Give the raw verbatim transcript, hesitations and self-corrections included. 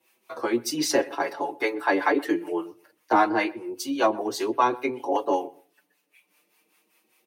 佢知石排途徑係喺屯門，但係唔知有冇小巴經嗰度